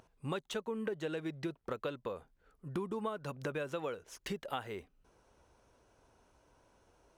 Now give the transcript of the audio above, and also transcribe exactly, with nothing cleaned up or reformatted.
मच्छकुंड जलविद्युत प्रकल्प डुडुमा धबधब्याजवळ स्थित आहे.